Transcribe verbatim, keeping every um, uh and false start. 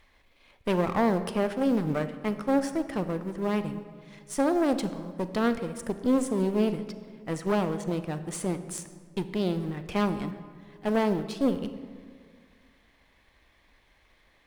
They were all carefully numbered and closely covered with writing, so illegible that Dantes could easily read it, as well as make out the sense, it being in Italian, a language he,